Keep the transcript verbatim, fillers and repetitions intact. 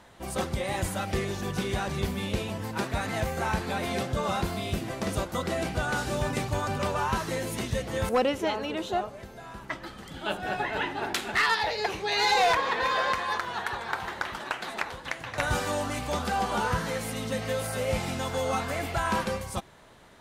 Só quer saber judiar de mim. A carne é fraca e eu tô afim. Só tô tentando me controlar desse jeito. Eu... What is it, leadership? Tentando me controlar desse jeito, eu sei que não vou aguentar. Só